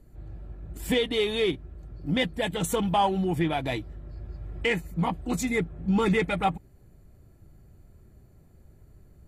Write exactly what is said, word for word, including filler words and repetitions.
fédéré, mettre tête ensemble par un mauvais bagay. Et m'a continuer demander peuple